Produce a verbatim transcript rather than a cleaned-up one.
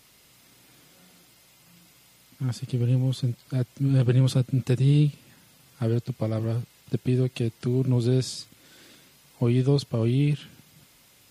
Así que venimos, en, a, venimos ante ti a ver tu palabra. Te pido que tú nos des oídos para oír,